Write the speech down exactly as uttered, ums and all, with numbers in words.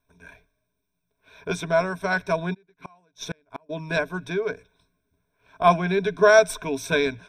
one day. As a matter of fact, I went into college saying, I will never do it. I went into grad school saying,